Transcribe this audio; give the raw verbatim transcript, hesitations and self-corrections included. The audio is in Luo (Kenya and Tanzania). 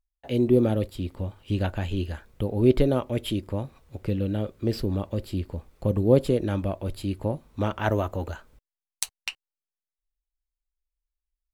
en dwe mar ochiko higa ka higa. To owetena ochiko okelona misuma ochiko kod wuoche namba ochiko ma arwakoga.